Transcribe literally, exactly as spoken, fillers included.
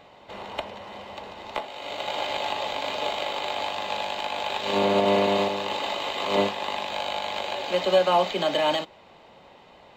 Světové války nad ránem.